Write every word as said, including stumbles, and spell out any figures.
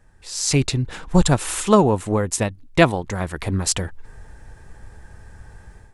Satan, what a flow of words that devil driver can muster.